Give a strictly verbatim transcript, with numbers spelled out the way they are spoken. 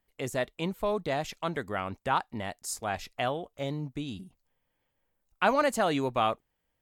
is at info-underground.net slash LNB. I want to tell you about